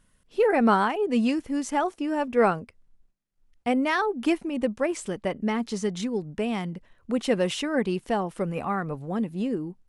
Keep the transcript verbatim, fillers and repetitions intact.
Here am I, the youth whose health you have drunk. And now give me the bracelet that matches a jeweled band, which of a surety fell from the arm of one of you.